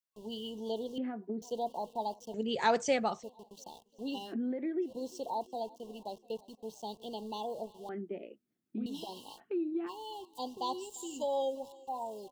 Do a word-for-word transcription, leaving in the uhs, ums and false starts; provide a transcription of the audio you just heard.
We literally have boosted up our productivity, I would say about fifty percent. We've literally boosted our productivity by fifty percent in a matter of one day. We've done that. Yes, and that's crazy. So hard